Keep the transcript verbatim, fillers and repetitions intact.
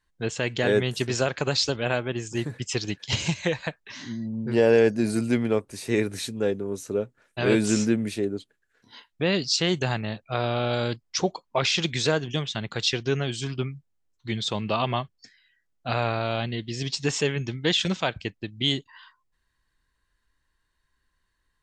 Mesela Evet. gelmeyince biz arkadaşla beraber izleyip bitirdik. Yani evet, üzüldüğüm bir nokta. Şehir dışındaydım o sıra. Ve Evet. üzüldüğüm bir şeydir. Ve şeydi hani eee, çok aşırı güzeldi biliyor musun? Hani kaçırdığına üzüldüm gün sonunda ama eee, hani bizim için de sevindim ve şunu fark ettim. Bir